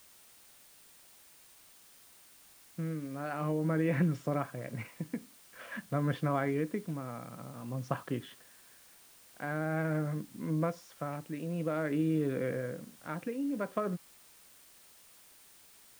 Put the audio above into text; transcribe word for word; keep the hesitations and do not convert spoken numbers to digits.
مم، لا، هو مليان الصراحة يعني. لو مش نوعيتك ما ما انصحكيش. آه بس فهتلاقيني بقى ايه، آه هتلاقيني بتفرج.